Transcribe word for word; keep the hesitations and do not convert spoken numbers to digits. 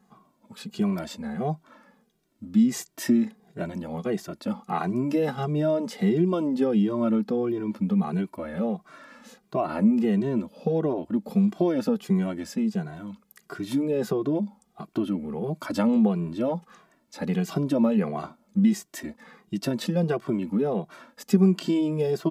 혹시 기억나시나요? 미스트라는 영화가 있었죠. 안개하면 제일 먼저 이 영화를 떠올리는 분도 많을 거예요. 또 안개는 호러 그리고 공포에서 중요하게 쓰이잖아요. 그 중에서도 압도적으로 가장 먼저 자리를 선점할 영화 미스트, 이천칠 년 작품이고요. 스티븐 킹의